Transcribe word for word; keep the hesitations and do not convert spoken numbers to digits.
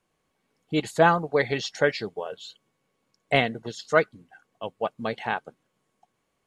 He had found where his treasure was, and was frightened of what might happen.